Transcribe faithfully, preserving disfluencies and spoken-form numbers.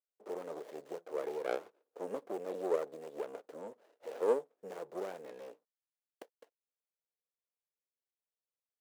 gũkorwo na gũcenjia kwa rĩera kuma kwĩna riũa nginyagia matu, heho na mbura nene.